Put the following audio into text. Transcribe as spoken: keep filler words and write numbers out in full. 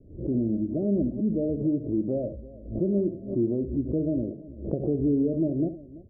Zanim i dolazili tribe, crni tribe i crvene, takođe jedna